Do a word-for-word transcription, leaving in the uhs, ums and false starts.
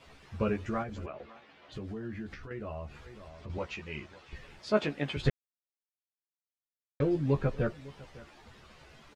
but it drives well. So where's your trade-off of what you need? Such an interesting. Go look up their